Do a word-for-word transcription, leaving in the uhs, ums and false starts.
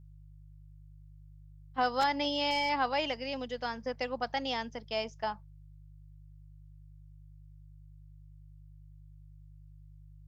हवा नहीं है, हवा ही लग रही है मुझे तो आंसर। तेरे को पता नहीं आंसर क्या है इसका?